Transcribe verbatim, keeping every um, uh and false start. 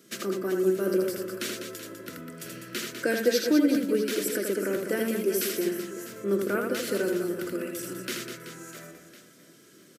в компании подростков. Каждый школьник будет искать оправдание для себя, но правда все равно откроется.